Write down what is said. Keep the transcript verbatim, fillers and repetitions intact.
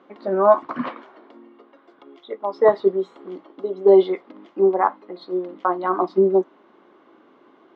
Exactement. J'ai pensé à celui-ci, dévisagé. Donc voilà, enfin, il y a un ancien identité.